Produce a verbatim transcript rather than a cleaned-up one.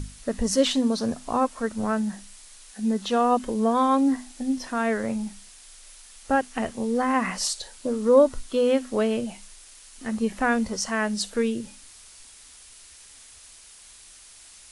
The position was an awkward one, and the job long and tiring. But at last the rope gave way, and he found his hands free.